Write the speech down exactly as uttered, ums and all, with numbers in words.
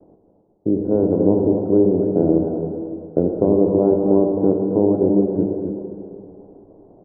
He heard a muffled grating sound and saw the Black Morph jerk forward an inch or two.